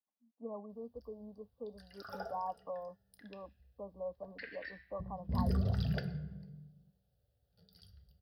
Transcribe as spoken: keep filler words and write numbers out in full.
you know, we basically, you just traded your dad for your regular family, but yet you're still kind of tied to them.